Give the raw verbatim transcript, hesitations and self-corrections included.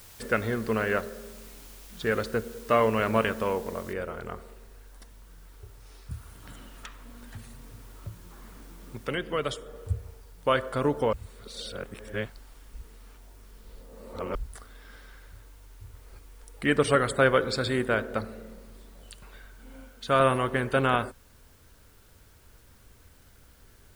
Kristian Hiltunen ja siellä sitten Tauno ja Marja Toukola vieraina. Mutta nyt voitaisiin vaikka rukoilla. Kiitos rakas taivaan Isä siitä, että saadaan oikein tänään